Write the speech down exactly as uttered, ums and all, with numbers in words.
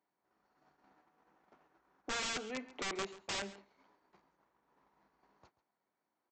положить то ли снять.